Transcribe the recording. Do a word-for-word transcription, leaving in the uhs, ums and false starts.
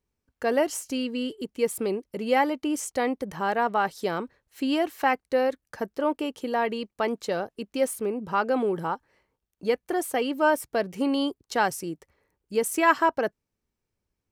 colours TV इत्यस्मिन् reality stunt धारावाह्यां ऴियर् ऴ्याक्टर् खत्रों के खिलाडी पञ्च इत्यस्मिन् भागमूढा, यत्र सैव स्पर्धिनी चासीत्, यस्याः प्र